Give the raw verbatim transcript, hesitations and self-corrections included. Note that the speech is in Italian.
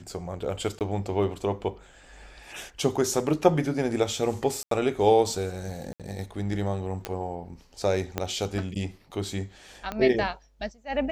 insomma, a un certo punto poi purtroppo ho questa brutta abitudine di lasciare un po' stare le cose e quindi rimangono un po', sai, lasciate lì così. A E metà, ma ci sarebbe